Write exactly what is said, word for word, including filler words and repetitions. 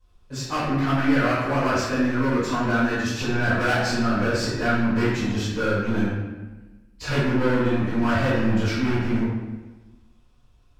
It's up and coming, yeah, I quite like spending a lot of time down there just chilling out, relaxing. I better sit down on the beach and just, uh, you know, take the world in, in my head and just really